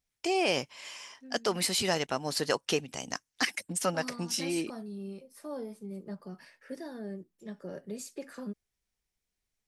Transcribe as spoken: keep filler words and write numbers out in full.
て、あとお味うん。噌汁あればもうそれで OK みたいな。そんな感ああ、確じ。かに、そうですね。なんか、普段、なんか、レシピ考